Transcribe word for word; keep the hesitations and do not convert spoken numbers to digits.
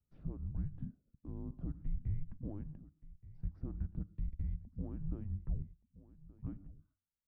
thirty-eight point six hundred thirty-eight point nine two, right?